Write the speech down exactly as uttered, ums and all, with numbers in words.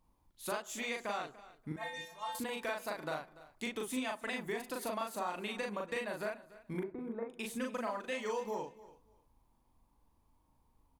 ਸਤਿ ਸ਼੍ਰੀ ਅਕਾਲ! ਮੈਂ ਵਿਸ਼ਵਾਸ ਨਹੀਂ ਕਰ ਸਕਦਾ ਕਿ ਤੁਸੀਂ ਆਪਣੇ ਵਿਅਸਤ ਸਮਾਂ ਸਾਰਣੀ ਦੇ ਮੱਦੇਨਜ਼ਰ ਮੀਟਿੰਗ ਲਈ ਇਸ ਨੂੰ ਬਣਾਉਣ ਦੇ ਯੋਗ ਹੋ।